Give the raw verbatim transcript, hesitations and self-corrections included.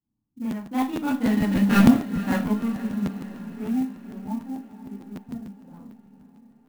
De los clásicos del repertorio destacó por sus interpretaciones de Mozart y de Richard Strauss.